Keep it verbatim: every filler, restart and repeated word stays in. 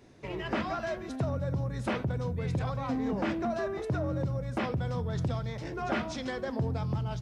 Con le pistole non risolvono questioni, con le pistole non risolvono questioni, già ce ne demuta ma